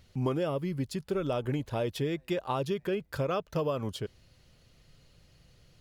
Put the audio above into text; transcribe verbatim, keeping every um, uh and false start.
મને આવી વિચિત્ર લાગણી થાય છે કે આજે કંઈક ખરાબ થવાનું છે.